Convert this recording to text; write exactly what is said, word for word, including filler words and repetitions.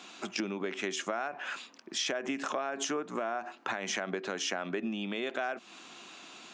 جنوب کشور شدید خواهد شد و پنجشنبه تا شنبه نیمه غرب